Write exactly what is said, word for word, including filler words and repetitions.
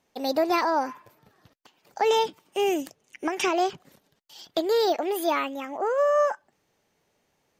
没东家哦。我嘞，嗯，忙查嘞。哎，你我们家娘哦。